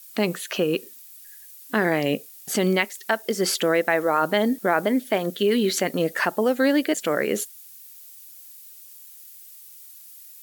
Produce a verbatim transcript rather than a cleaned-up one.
Thanks, Kate. All right. So next up is a story by Robin. Robin, thank you. You sent me a couple of really good stories.